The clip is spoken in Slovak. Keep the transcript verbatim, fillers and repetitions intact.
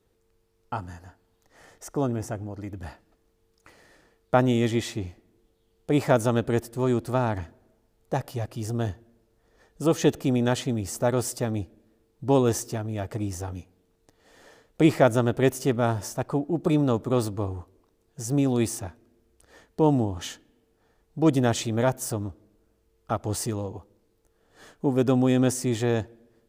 Amen. Skloňme sa k modlitbe. Pane Ježiši, prichádzame pred Tvoju tvár, taký, aký sme, so všetkými našimi starosťami, bolestiami a krízami. Prichádzame pred Teba s takou úprimnou prosbou. Zmiluj sa, pomôž, buď naším radcom a posilou. Uvedomujeme si, že